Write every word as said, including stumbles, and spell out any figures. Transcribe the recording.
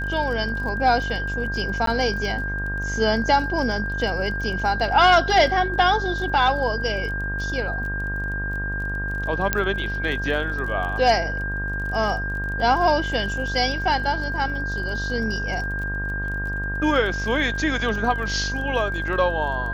众人投票选出警方内监，此人将不能选为警方代表。哦，对，他们当时是把我给辟了。哦，他们认为你是内奸是吧？对，呃，然后选出嫌疑犯，当时他们指的是你。对，所以这个就是他们输了，你知道吗？